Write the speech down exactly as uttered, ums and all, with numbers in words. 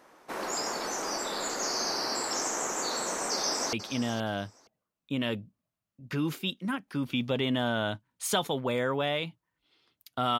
Like in a in a goofy, not goofy, but in a self-aware way. Uh,